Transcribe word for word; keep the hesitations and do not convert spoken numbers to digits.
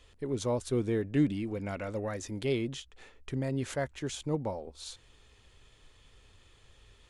It was also their duty, when not otherwise engaged, to manufacture snowballs.